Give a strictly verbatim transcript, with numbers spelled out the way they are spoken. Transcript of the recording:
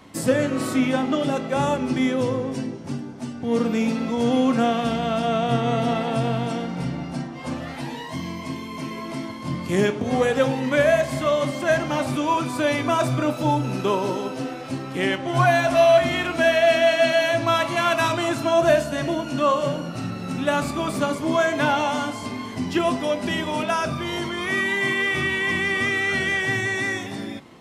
Esencia no la cambio por ninguna. Que puede un beso ser más dulce y más profundo. Que puedo irme mañana mismo de este mundo. Las cosas buenas yo contigo las viví.